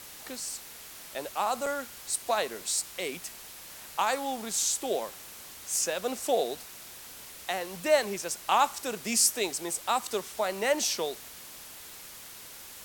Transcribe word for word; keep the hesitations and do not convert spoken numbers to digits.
and other spiders ate, I will restore sevenfold. And then he says, after these things, means after financial